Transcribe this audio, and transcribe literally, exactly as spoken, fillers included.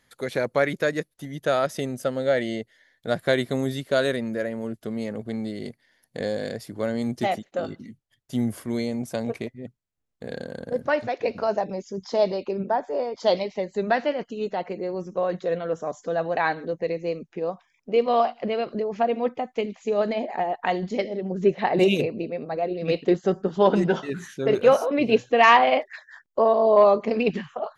cioè a parità di attività senza magari la carica musicale renderei molto meno, quindi eh, sicuramente ti, Certo. ti influenza anche. E eh, poi sai che cosa mi succede? Che in base, cioè nel senso, in base alle attività che devo svolgere, non lo so, sto lavorando per esempio, devo, devo- devo fare molta attenzione eh, al genere musicale Sì, che mi- magari mi metto in sottofondo, stesso, perché o, o mi assolutamente. distrae o, capito?